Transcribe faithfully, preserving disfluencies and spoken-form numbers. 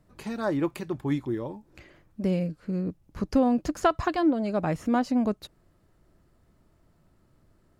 해라 이렇게도 보이고요. 네, 그 보통 특사 파견 논의가 말씀하신 것처럼